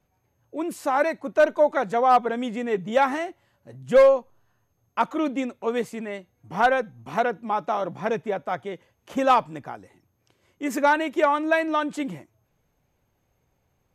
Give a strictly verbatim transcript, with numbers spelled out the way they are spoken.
उन सारे कुतर्कों का जवाब रमी जी ने दिया है जो अकरुद्दीन ओवैसी ने भारत, भारत माता और भारतीयता के खिलाफ निकाले हैं। इस गाने की ऑनलाइन लॉन्चिंग है।